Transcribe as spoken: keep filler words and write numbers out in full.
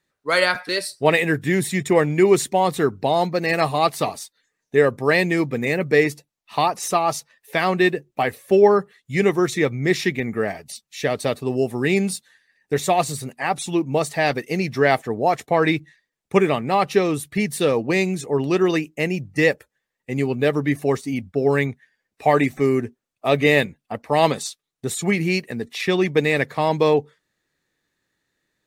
right after this. Want to introduce you to our newest sponsor, Bomb Banana Hot Sauce. They are a brand new banana-based hot sauce founded by four University of Michigan grads. Shouts out to the Wolverines. Their sauce is an absolute must-have at any draft or watch party. Put it on nachos, pizza, wings, or literally any dip, and you will never be forced to eat boring party food again. I promise. The sweet heat and the chili banana combo